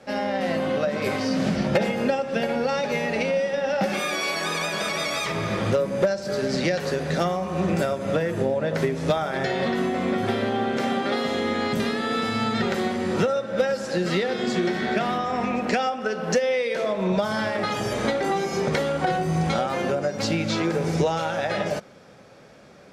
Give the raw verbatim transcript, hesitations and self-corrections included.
Ain't nothing like it here. The best is yet to come. Now, babe, won't it be fine? The best is yet to come. Come the day you're mine. I'm gonna teach you to fly.